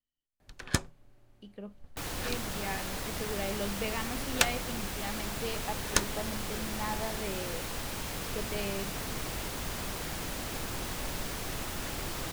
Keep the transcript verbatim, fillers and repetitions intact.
Y creo que ya no estoy segura. Y los veganos sí ya definitivamente absolutamente nada de que te